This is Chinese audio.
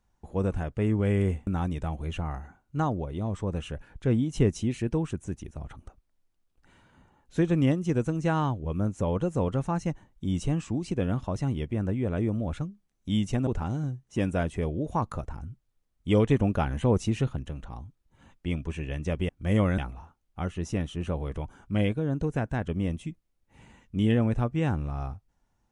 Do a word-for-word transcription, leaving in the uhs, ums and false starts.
活得太卑微，拿你当回事儿。那我要说的是，这一切其实都是自己造成的。随着年纪的增加，我们走着走着发现，以前熟悉的人好像也变得越来越陌生，以前的不谈，现在却无话可谈。有这种感受其实很正常，并不是人家变，没有人变了，而是现实社会中每个人都在戴着面具。你认为他变了，